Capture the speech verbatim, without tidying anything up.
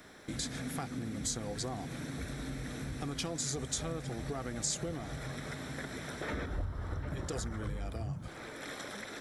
fattening themselves up. And the chances of a turtle grabbing a swimmer, it doesn't really add up.